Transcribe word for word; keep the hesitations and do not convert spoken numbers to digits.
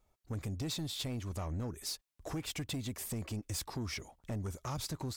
When conditions change without notice, quick strategic thinking is crucial, and with obstacles